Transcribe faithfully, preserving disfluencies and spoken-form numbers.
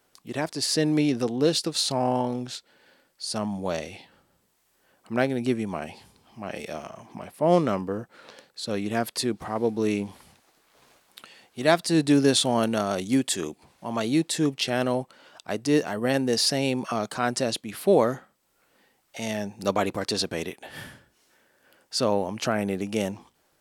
You'd have to send me the list of songs some way. I'm not going to give you my my uh, my phone number, so you'd have to probably you'd have to do this on uh, YouTube. On my YouTube channel, I did I ran this same uh, contest before, and nobody participated. So I'm trying it again.